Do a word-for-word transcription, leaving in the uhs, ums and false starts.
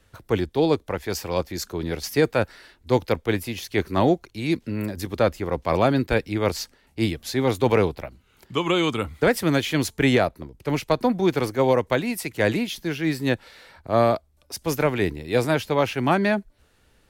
политолог, профессор Латвийского университета, доктор политических наук и депутат Европарламента Иварс Иепс. Иварс, доброе утро. Доброе утро. Давайте мы начнем с приятного, потому что потом будет разговор о политике, о личной жизни. С поздравления. Я знаю, что вашей маме